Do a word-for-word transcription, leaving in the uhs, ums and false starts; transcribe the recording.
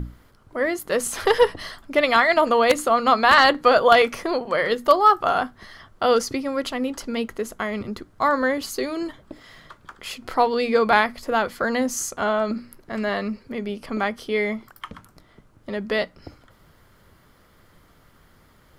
Where is this? I'm getting iron on the way, so I'm not mad, but like, where is the lava? Oh, speaking of which, I need to make this iron into armor soon. Should probably go back to that furnace, um, and then maybe come back here in a bit.